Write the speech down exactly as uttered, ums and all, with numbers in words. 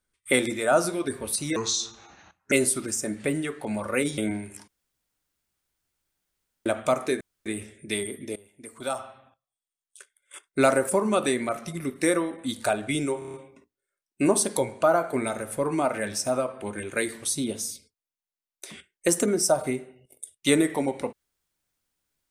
El liderazgo de Josías en su desempeño como rey en la parte de, de, de, de Judá. La reforma de Martín Lutero y Calvino no se compara con la reforma realizada por el rey Josías. Este mensaje tiene como propósito